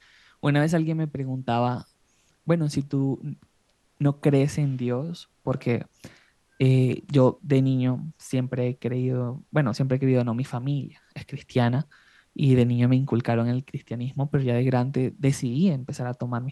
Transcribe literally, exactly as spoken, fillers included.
Una vez alguien me preguntaba, bueno, si tú no crees en Dios, porque eh, yo de niño siempre he creído, bueno, siempre he creído, no, mi familia es cristiana y de niño me inculcaron el cristianismo, pero ya de grande decidí empezar a tomar mis